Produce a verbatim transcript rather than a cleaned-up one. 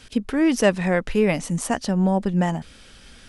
He broods over her appearance in such a morbid manner.